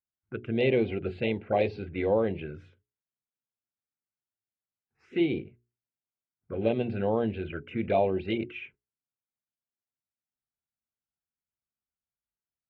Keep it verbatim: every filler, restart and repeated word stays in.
The tomatoes are the same price as the oranges. C. The lemons and oranges are two dollars each.